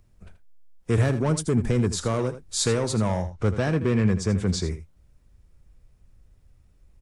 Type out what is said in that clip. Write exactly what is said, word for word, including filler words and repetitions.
It had once been painted scarlet, sails and all, but that had been in its infancy.